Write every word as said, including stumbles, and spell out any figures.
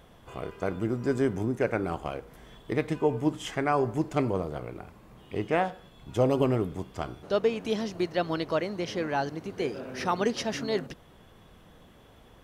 হয়, তার বিরুদ্ধে যে ভূমিকাটা না হয়, এটা ঠিক অভ্যুত সেনা অভ্যুত্থান বলা যাবে না, এটা জনগণের অভ্যুত্থান। তবে ইতিহাসবিদরা মনে করেন দেশের রাজনীতিতে সামরিক শাসনের